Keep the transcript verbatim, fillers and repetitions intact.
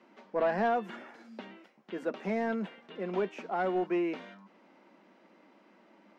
What I have is a pan in which I will be